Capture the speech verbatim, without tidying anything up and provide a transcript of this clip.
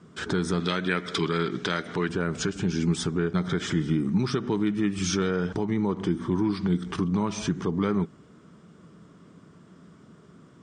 Te zadania, które, tak jak powiedziałem wcześniej, żeśmy sobie nakreślili. Muszę powiedzieć, że pomimo tych różnych trudności, problemów,